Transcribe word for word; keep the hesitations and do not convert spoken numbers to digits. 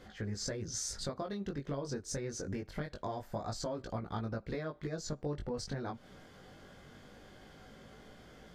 actually says. So according to the clause, it says the threat of uh, assault on another player, player support personnel